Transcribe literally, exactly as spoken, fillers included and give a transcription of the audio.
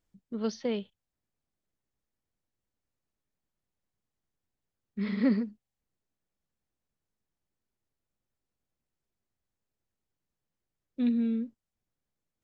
Você? Uhum.